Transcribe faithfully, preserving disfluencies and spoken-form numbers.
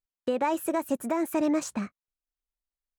デバイスが切断されました。